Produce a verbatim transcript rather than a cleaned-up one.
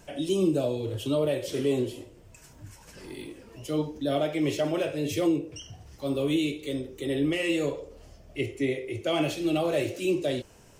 Linda obra, es una obra de excelencia. Eh, yo la verdad que me llamó la atención cuando vi que en, que en el medio este, estaban haciendo una obra distinta y